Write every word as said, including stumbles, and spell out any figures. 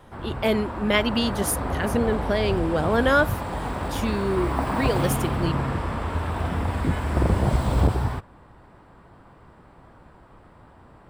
And Maddie B just hasn't been playing well enough to realistically.